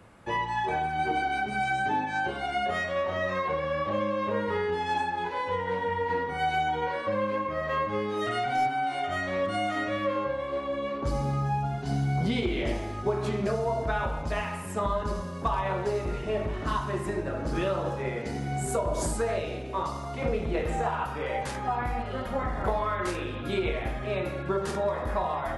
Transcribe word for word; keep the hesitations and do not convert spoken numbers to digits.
Yeah, what you know about that, son? Violin hip-hop is in the building. So say, uh, give me your topic. Barney, report card. Barney, yeah, and report card.